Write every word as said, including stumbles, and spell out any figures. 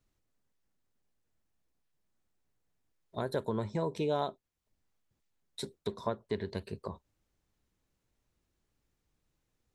あ、じゃあこの表記がちょっと変わってるだけか。